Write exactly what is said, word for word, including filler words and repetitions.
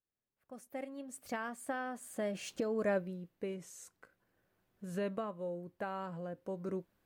V kosterním střásá se šťouravý pysk, zebavou táhle po bruku.